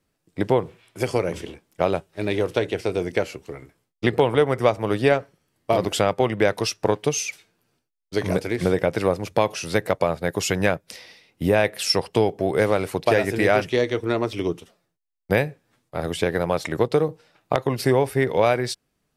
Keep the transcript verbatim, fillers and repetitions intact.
Λοιπόν. Δεν χωράει, φίλε. Καλά. Ένα γιορτάκι αυτά τα δικά σου χρόνια. Λοιπόν, βλέπουμε τη βαθμολογία. Πάμε. Να το ξαναπώ: Ολυμπιακός πρώτος. δεκατρείς. Με, με δεκατρείς βαθμούς. ΠΑΟΚ στους δέκα, Παναθηναϊκός στους εννιά. Η ΑΕΚ στους οκτώ που έβαλε φωτιά. Γιατί οι και η ΑΕΚ έχουν ένα μάτς λιγότερο. Ναι, Παναθηναϊκός και η ΑΕΚ ένα μάτς λιγότερο. Ακολουθεί ο Όφη, ο Άρης